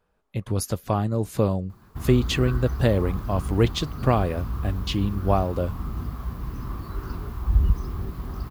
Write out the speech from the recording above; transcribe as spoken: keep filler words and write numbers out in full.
It was the final film featuring the pairing of Richard Pryor and Gene Wilder.